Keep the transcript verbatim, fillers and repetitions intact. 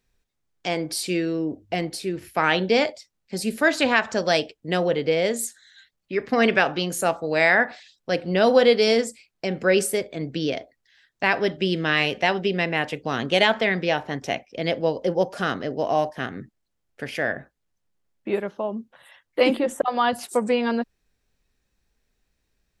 and to, and to find it. Cause you first, you have to like know what it is. Your point about being self-aware, like know what it is, embrace it and be it. That would be my, that would be my magic wand. Get out there and be authentic, and it will, it will come. It will all come for sure. Beautiful. Thank you so much for being on the